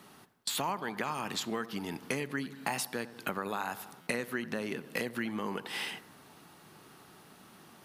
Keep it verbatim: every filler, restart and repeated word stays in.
Sovereign God is working in every aspect of our life, every day of every moment.